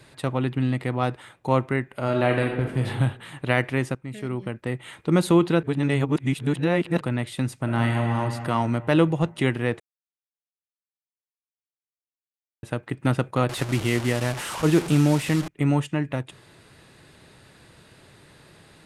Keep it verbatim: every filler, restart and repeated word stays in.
अच्छा कॉलेज मिलने के बाद कॉर्पोरेट लैडर पे फिर रैट रेस अपनी शुरू हम्म करते। तो मैं सोच रहा था कनेक्शंस बनाए हैं वहाँ उस गांव में। पहले वो बहुत चिढ़ रहे थे, सब कितना सबका अच्छा बिहेवियर है और जो इमोशन इमोशनल टच